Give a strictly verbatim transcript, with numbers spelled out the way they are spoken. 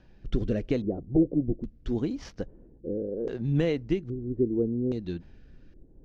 autour de laquelle il y a beaucoup, beaucoup de touristes. Euh, mais dès que vous vous éloignez de